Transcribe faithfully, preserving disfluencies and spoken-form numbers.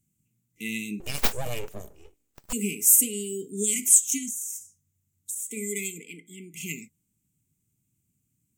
And that's what I thought. Okay, so let's just start out and unpack